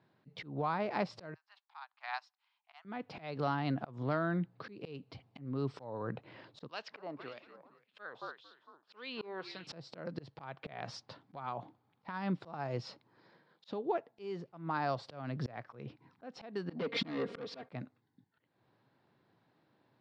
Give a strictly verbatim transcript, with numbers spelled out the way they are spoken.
to why I started this podcast and my tagline of learn, create, and move forward. So let's get into it. First, three years since I started this podcast. Wow, time flies. So what is a milestone exactly? Let's head to the dictionary for a second.